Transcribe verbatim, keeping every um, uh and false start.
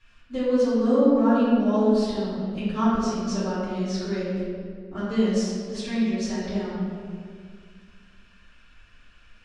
There was a low, rotting wall of stone encompassing Sabatier's grave. On this the stranger sat down.